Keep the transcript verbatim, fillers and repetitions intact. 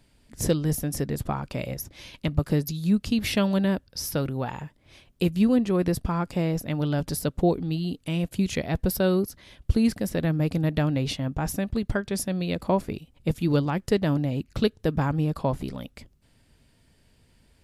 to listen to this podcast. And because you keep showing up, so do I. If you enjoy this podcast and would love to support me and future episodes, please consider making a donation by simply purchasing me a coffee. If you would like to donate, click the Buy Me a Coffee link.